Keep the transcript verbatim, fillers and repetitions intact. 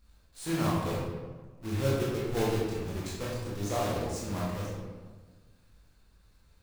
Soon after, we heard that the poor victim had expressed a desire to see my cousin.